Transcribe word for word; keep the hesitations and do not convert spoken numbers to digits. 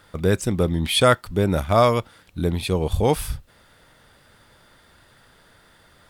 בעצם בממשק בין ההר למישור החוף.